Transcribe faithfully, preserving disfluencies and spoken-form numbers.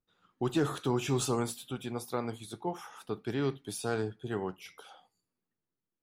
У тех, кто учился в Институте иностранных языков, в тот период писали «переводчик».